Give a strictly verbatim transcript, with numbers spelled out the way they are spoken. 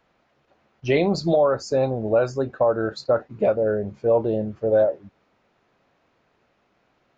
James Morrison and Leslie Carter stuck together and filled in for that.